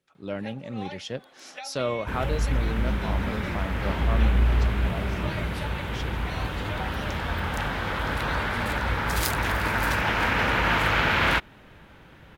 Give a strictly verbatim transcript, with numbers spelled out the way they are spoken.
learning, and leadership. So how does Melina Palmer find her harmony between life and leadership?